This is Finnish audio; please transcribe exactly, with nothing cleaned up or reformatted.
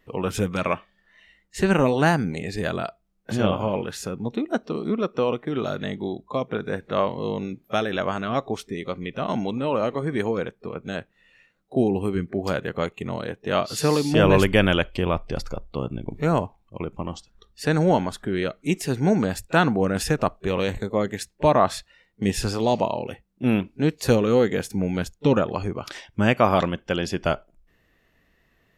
Olen sen verran, sen verran lämmin siellä, siellä hallissa. Mutta yllättävää oli kyllä, että niinku kaapelitehtaan on välillä vähän ne akustiikat, mitä on, mutta ne oli aika hyvin hoidettu, että ne kuului hyvin puheet ja kaikki noin. Ja se oli siellä mielestä... oli kenellekin lattiasta katsoa, että niinku oli panostettu. Sen huomasi kyllä, ja itse asiassa mun mielestä tämän vuoden setup oli ehkä kaikista paras, missä se lava oli. Mm. Nyt se oli oikeasti mun mielestä todella hyvä. Mä eka harmittelin sitä